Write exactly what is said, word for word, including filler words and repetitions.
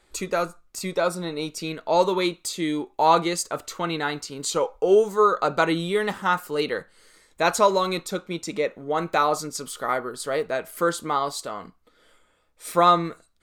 two thousand eighteen all the way to August of twenty nineteen. So over about a year and a half later, that's how long it took me to get one thousand subscribers, right? That first milestone. From